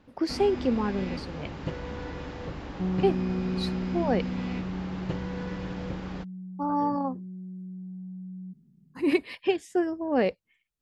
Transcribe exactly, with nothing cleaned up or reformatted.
食洗機もあるんですね。え、すごい。ああ。え、すごい。